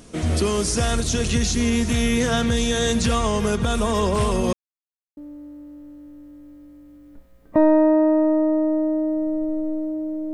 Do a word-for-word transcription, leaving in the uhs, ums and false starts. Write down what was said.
تو سرچه کشیدی همه جام بلا.